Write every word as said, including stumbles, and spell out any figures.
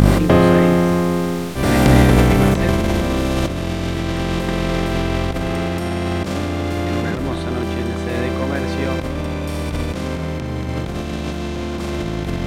cinco, seis, en una hermosa noche en el C D de Comercio.